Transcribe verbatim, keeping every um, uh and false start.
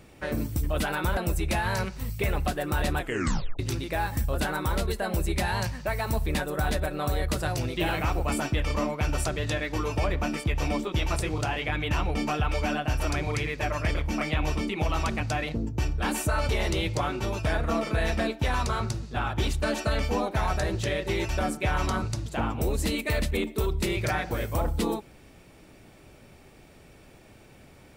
Osa una mano musica che non fa del male ma che si giudica. Osa una mano questa musica, ragamuffin naturale per noi è cosa unica. Tira capo pa San Pietro provocando a piacere con l'upore. Battischetto molto tempo a seguitare. Camminiamo, ballamo che la danza mai morire. Terror rebel accompagniamo tutti molla a cantare. Lassa vieni quando terror rebel chiama. La pista sta infuocata in cetitta schiama. Sta musica e per tutti crai quei portu.